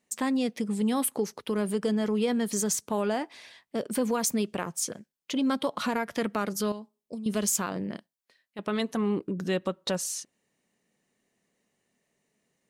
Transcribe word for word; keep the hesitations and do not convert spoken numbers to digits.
stanie tych wniosków, które wygenerujemy w zespole, we własnej pracy. Czyli ma to charakter bardzo uniwersalny. Ja pamiętam, gdy podczas